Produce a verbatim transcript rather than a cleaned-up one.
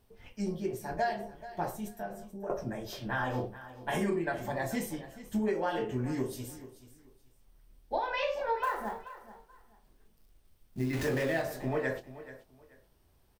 Ingie ni gani? Persistence huwa tunaishi nayo. Na hiyo ndio inatufanya sisi tuwe wale tulio sisi. Wewe umeishi Mombasa? Nilitembelea siku moja siku moja